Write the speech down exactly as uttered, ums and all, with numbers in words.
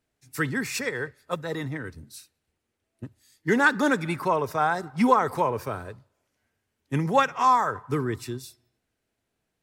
for your share of that inheritance. You're not going to be qualified. You are qualified. And what are the riches?